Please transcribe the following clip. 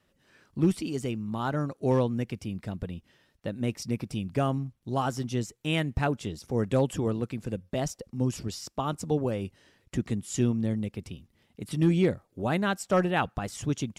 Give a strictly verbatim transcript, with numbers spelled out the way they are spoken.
Lucy is a modern oral nicotine company that makes nicotine gum, lozenges, and pouches for adults who are looking for the best, most responsible way to consume their nicotine. It's a new year. Why not start it out by switching